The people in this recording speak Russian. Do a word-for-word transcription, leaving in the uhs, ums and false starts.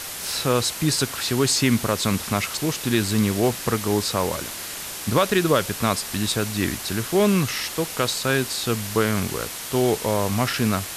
список, всего семь процентов наших слушателей за него проголосовали. два три два пятнадцать пятьдесят девять телефон. Что касается бэ эм вэ, то э, машина